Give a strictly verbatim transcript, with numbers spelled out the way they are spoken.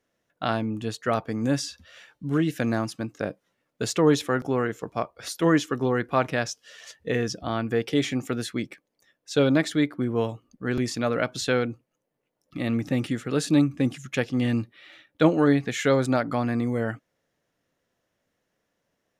I'm just dropping this brief announcement that the Stories for Glory for po- Stories for Glory podcast is on vacation for this week. So next week we will release another episode, and we thank you for listening. Thank you for checking in. Don't worry, the show has not gone anywhere.